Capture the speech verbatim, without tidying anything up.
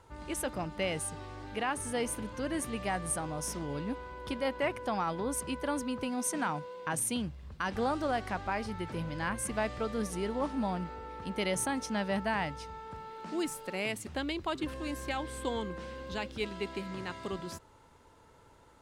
Isso acontece graças a estruturas ligadas ao nosso olho que detectam a luz e transmitem um sinal. Assim, a glândula é capaz de determinar se vai produzir o hormônio. Interessante, não é verdade? O estresse também pode influenciar o sono, já que ele determina a produção